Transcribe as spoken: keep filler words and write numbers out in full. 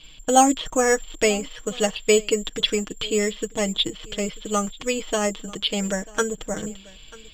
A large square of space was left vacant between the tiers of benches placed along three sides of the chamber and the thrones.